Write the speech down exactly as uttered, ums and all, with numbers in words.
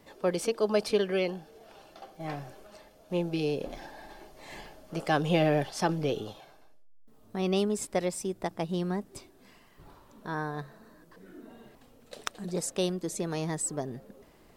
for the sake of my children, yeah, maybe they come here someday. My name is Teresita Kahimat. Uh, I just came to see my husband.